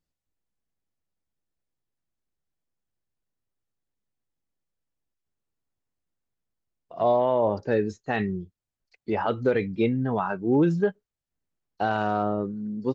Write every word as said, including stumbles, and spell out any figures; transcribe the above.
اه طيب استني. بيحضر الجن وعجوز. آم